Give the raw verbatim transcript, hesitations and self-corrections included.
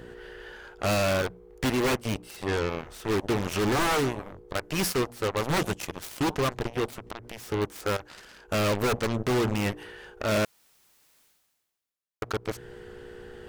э, переводить э, свой дом в жилой, прописываться, возможно, через суд вам придется прописываться э, в этом доме. Э,